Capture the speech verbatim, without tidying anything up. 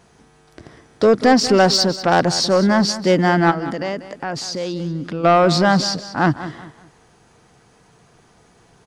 Totes les persones tenen el dret a ser incloses a